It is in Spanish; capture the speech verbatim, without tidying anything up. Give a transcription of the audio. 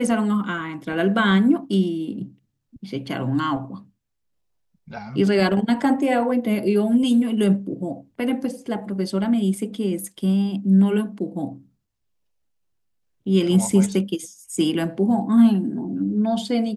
empezaron a, a entrar al baño y, y se echaron agua. Y Ya. regaron una cantidad de agua, entonces iba un niño y lo empujó. Pero pues la profesora me dice que es que no lo empujó. Y él ¿Cómo fue eso? insiste que sí lo empujó. Ay, no, no sé ni